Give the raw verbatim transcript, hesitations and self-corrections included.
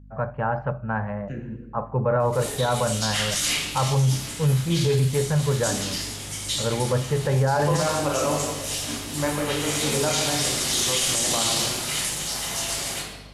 आपका क्या सपना है, आपको बड़ा होकर क्या बनना है, आप उन उनकी डेडिकेशन को जानिए। अगर वो बच्चे तैयार हैं, मैं बता रहा हूँ, मैं